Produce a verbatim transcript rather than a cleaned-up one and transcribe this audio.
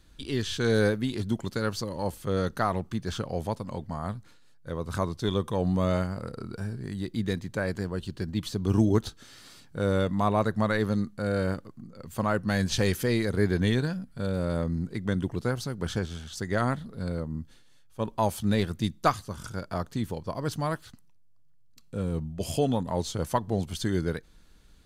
Wie is, uh, wie is Doekle Terpstra of uh, Karel Pietersen of wat dan ook maar. Uh, want het gaat natuurlijk om uh, je identiteit en wat je ten diepste beroert. Uh, maar laat ik maar even uh, vanuit mijn cv redeneren. Uh, ik ben Doekle Terpstra, ik ben zesenzestig jaar. Uh, vanaf negentien tachtig uh, actief op de arbeidsmarkt. Uh, begonnen als uh, vakbondsbestuurder